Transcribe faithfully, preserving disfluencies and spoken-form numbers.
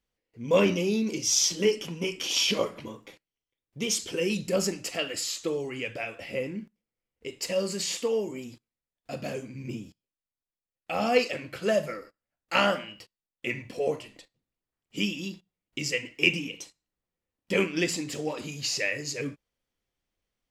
My name is Slick Nick Sharkmonk. This play doesn't tell a story about him. It tells a story about me. I am clever and important. He is an idiot. Don't listen to what he says,